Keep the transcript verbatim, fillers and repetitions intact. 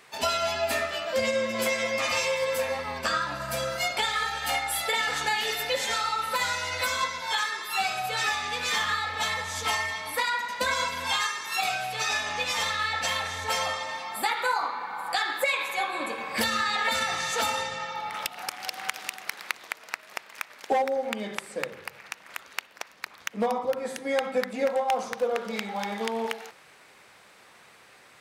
Умницы! Ну, аплодисменты, где ваши, дорогие мои? Ну,